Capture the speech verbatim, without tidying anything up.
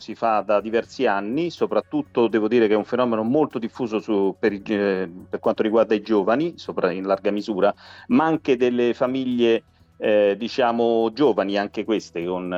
si fa da diversi anni, soprattutto devo dire che è un fenomeno molto diffuso su, per, i, per quanto riguarda i giovani, sopra, in larga misura, ma anche delle famiglie eh, diciamo giovani, anche queste con